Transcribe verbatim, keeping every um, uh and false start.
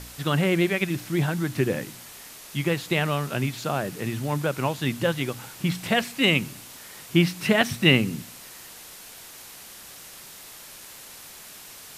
He's going, hey, maybe I can do three hundred today. You guys stand on, on each side. And he's warmed up. And all of a sudden he does it. You go, he's testing. He's testing.